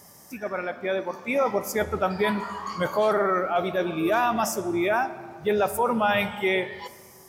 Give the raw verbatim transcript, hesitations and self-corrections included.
Para la actividad deportiva, por cierto, también mejor habitabilidad, más seguridad, y en la forma en que